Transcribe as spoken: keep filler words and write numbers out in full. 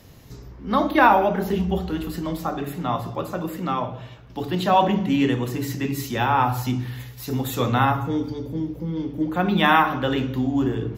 Não que a obra seja importante você não saber o final, você pode saber o final. O importante é a obra inteira, é você se deliciar, se, se emocionar com, com, com, com, com o caminhar da leitura.